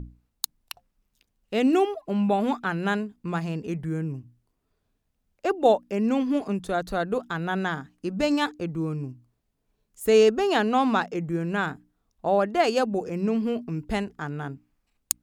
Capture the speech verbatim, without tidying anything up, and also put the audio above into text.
Enum mbɔho anan ma hɛn aduonu. Ebɔ enum ho ntoatoado anan a ebenya aduonu. Sɛ yebenya nɔma aduonu a, ɔwɔ dɛ yɛbɔ enum ho mpɛn anan.